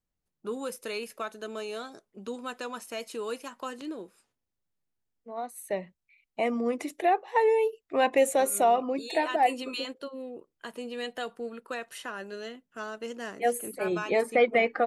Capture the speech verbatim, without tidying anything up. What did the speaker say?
Duas, três, quatro da manhã, durmo até umas sete, oito e acordo de novo. Nossa, é muito trabalho, hein? Uma pessoa só, Hum, muito E trabalho. Porque atendimento, atendimento ao público é puxado, né? Fala a eu verdade. Quem sei, trabalha eu assim sei com. bem